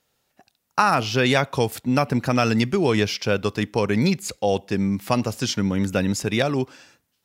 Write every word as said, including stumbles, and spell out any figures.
A że jako w, na tym kanale nie było jeszcze do tej pory nic o tym fantastycznym moim zdaniem serialu,